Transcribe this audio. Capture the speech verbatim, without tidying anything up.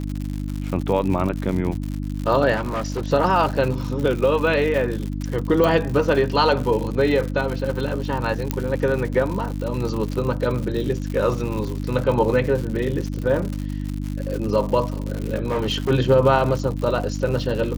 عشان تقعد معانا كام يوم. اه يا عم، اصل بصراحة كانوا اللي هو بقى ايه يعني، كان كل واحد مثلا يطلع لك بأغنية بتاع مش عارف، لا مش احنا عايزين كلنا كده نتجمع تمام، نظبط لنا كام بلاي ليست كده، قصدي نظبط لنا كام أغنية كده في البلاي ليست فاهم، نظبطها يعني. اما مش كل شوية بقى مثلا طلع استنى شغل